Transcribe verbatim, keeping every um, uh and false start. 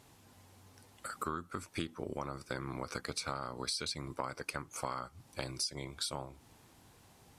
A group of people, one of them with a guitar, were sitting by the campfire and singing song.